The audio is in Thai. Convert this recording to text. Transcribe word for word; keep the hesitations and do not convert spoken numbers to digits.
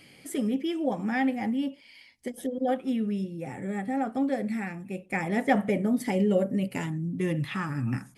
สิ่งที่พี่ห่วงมากในการที่จะซื้อรถอีวีอ่ะเวลาถ้าเราต้องเดินทางไกลๆแล้วจำเป็นต้องใช้รถในการเดินทางอ่ะ